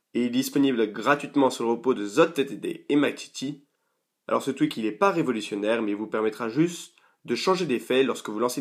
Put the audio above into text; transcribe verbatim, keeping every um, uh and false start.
et il est disponible gratuitement sur le repo de ZodTTD et MacTiti. Alors ce tweak il n'est pas révolutionnaire mais il vous permettra juste de changer d'effet lorsque vous lancez